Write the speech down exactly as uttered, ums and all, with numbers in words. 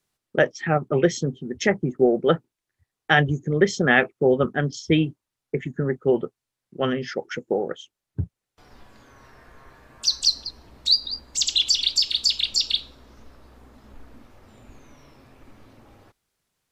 let's have a listen to the Cetti's warbler, and you can listen out for them and see if you can record one in Shropshire for us.